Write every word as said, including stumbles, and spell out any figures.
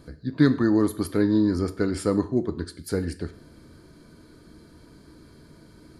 и темпы его распространения застали самых опытных специалистов.